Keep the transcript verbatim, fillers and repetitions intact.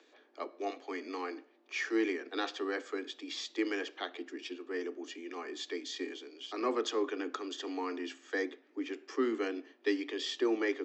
at one point nine trillion, and that's to reference the stimulus package which is available to United States citizens. Another token that comes to mind is F E G, which has proven that you can still make a